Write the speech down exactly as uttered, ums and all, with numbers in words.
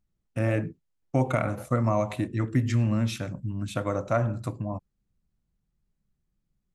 É, pô, cara, foi mal aqui. Eu pedi um lanche, um lanche agora à tarde, né? Tô com uma